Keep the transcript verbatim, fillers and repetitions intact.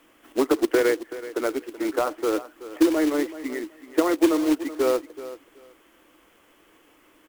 multă putere să ne aduceți în casă cele mai noi știri, cea mai bună muzică,